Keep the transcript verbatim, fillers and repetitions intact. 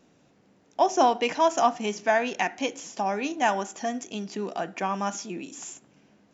Also because of his very epic story that was turned into a drama series